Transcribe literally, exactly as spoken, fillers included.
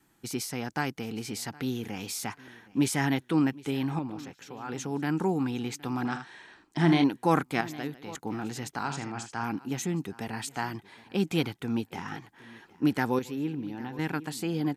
ja taiteellisissa piireissä, missä hänet tunnettiin homoseksuaalisuuden ruumiillistomana, hänen korkeasta yhteiskunnallisesta asemastaan ja syntyperästään ei tiedetty mitään, mitä voisi ilmiönä verrata siihen, että